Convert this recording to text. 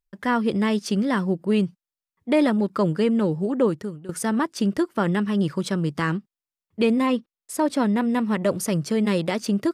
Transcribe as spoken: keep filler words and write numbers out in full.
cao hiện nay chính là Hoop Win. Đây là một cổng game nổ hũ đổi thưởng được ra mắt chính thức vào năm hai nghìn không trăm mười tám. Đến nay, sau tròn năm năm hoạt động, sảnh chơi này đã chính thức